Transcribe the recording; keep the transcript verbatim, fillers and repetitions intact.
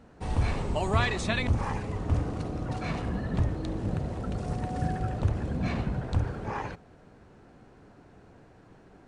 All right, it's heading...